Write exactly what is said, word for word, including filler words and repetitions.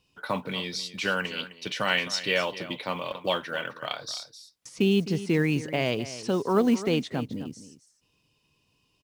company's journey to try and scale to become a larger enterprise? Seed to Series A, so early stage companies.